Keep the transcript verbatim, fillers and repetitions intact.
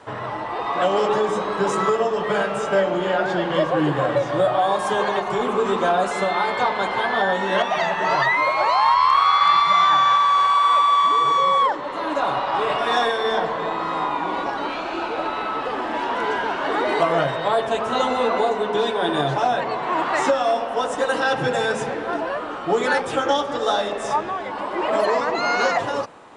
And we'll do this little events that we actually made for you guys. We're also gonna food with you guys, so I got my camera right here. Yeah, yeah, yeah, yeah. All right. All right, like tell them what we're doing right now. All right. So what's gonna happen is we're gonna turn off the lights. And we'll, we'll count